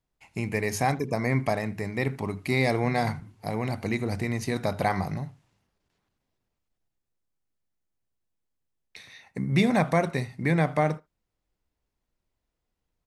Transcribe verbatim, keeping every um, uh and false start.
Interesante también para entender por qué algunas, algunas películas tienen cierta trama, ¿no? Vi una parte, vi una parte,